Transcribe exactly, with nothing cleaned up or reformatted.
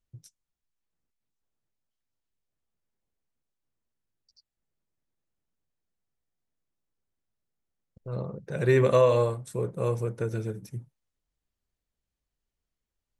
اه تقريبا، اه اه فوق اه فوق تلاتة وتلاتين.